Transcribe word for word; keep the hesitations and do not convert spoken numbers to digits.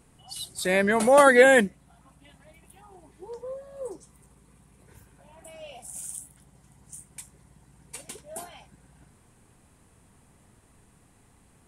Samuel Morgan.